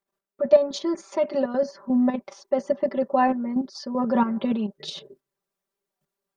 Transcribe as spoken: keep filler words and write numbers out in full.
Potential settlers who met specific requirements were granted each.